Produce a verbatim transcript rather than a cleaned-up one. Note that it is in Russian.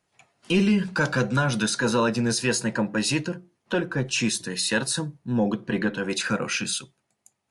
Или, как однажды сказал один известный композитор, только чистые сердцем могут приготовить хороший суп.